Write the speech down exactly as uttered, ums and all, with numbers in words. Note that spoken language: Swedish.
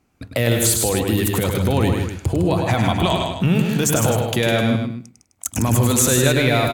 Elfsborg I F K Göteborg på hemmaplan. Mm, det stämmer. Och eh, man får väl säga det